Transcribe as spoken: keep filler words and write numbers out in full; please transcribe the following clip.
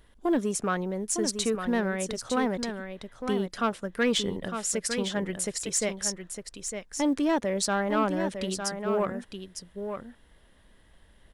One of these monuments is to commemorate a calamity, the conflagration of sixteen sixty-six, and the others are in honor of deeds of war.